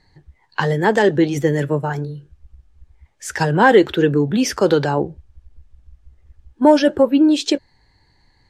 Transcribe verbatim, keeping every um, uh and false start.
ale nadal byli zdenerwowani. Skalmary, który był blisko, dodał: Może powinniście